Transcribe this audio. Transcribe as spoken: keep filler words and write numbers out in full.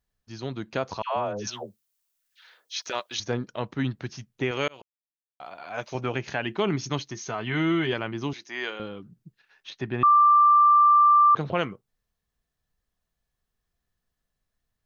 Disons de quatre à dix ans. J'étais un, j'étais un, un peu une petite terreur à, à la cour de récré à l'école, mais sinon j'étais sérieux et à la maison j'étais euh, j'étais bien. Aucun problème.